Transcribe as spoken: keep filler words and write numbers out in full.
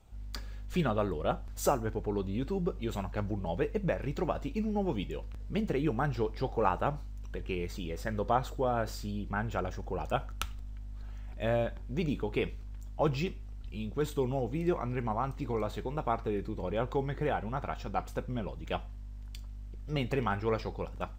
Fino ad allora, salve popolo di YouTube, io sono K V nove e ben ritrovati in un nuovo video. Mentre io mangio cioccolata, perché sì, essendo Pasqua si mangia la cioccolata, eh, vi dico che oggi in questo nuovo video andremo avanti con la seconda parte del tutorial come creare una traccia dubstep melodica mentre mangio la cioccolata.